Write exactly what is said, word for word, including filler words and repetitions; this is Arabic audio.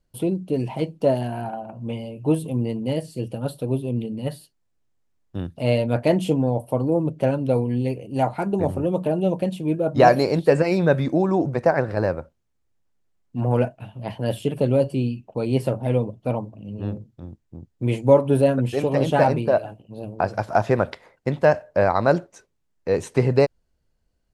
وصلت لحتة من جزء من الناس، التمست جزء من الناس مم. آه ما كانش موفر لهم الكلام ده، واللي لو حد موفر فهمت. لهم الكلام ده ما كانش بيبقى يعني انت بنفس. زي ما بيقولوا بتاع الغلابة. ما هو لا، احنا الشركة دلوقتي كويسة وحلوة ومحترمة مم. يعني. مم. مم. مش برضو زي بس مش انت شغل انت شعبي انت يعني زي ما أف- بيقولوا. أف- افهمك. انت آه، عملت آه، استهداف